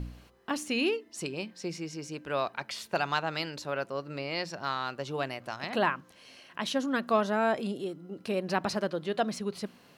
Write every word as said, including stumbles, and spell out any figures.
Ah, sí? Sí, sí, sí, sí, sí, però extremadament, sobretot més uh, de joveneta, eh? Clar, això és una cosa i, i, que ens ha passat a tots. Jo també he sigut